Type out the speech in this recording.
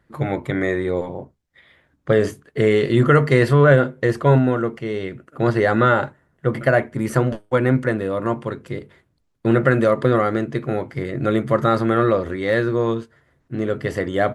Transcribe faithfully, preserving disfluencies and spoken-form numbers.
como que medio, pues eh, yo creo que eso eh, es como lo que, ¿cómo se llama? Lo que caracteriza a un buen emprendedor, ¿no? Porque un emprendedor pues normalmente como que no le importan más o menos los riesgos, ni lo que sería